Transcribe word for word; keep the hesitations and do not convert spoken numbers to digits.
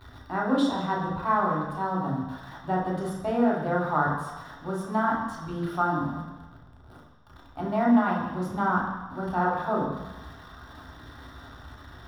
I wish I had the power to tell them that the despair of their hearts was not to be final, and their night was not without hope.